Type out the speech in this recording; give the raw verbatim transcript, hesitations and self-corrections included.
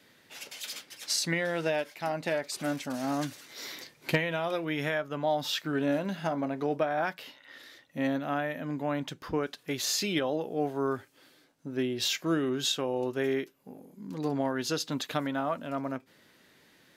smear that contact cement around. Okay, now that we have them all screwed in, I'm going to go back and I am going to put a seal over the screws so they are a little more resistant to coming out, and I'm going to